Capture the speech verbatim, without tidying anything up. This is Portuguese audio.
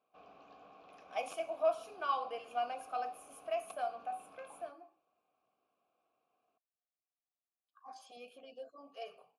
Aí chega o roxinol deles lá na escola se expressando, tá se expressando. A tia que lida com